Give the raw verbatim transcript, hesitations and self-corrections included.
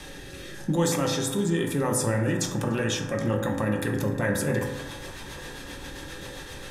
Гость нашей студии – финансовый аналитик, управляющий партнер компании Capital Times Эрик.